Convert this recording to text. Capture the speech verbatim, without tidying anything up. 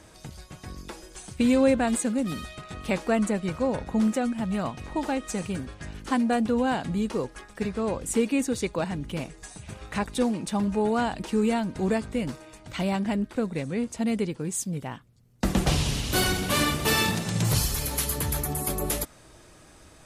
브이오에이 방송은 객관적이고 공정하며 포괄적인 한반도와 미국 그리고 세계 소식과 함께 각종 정보와 교양, 오락 등 다양한 프로그램을 전해드리고 있습니다.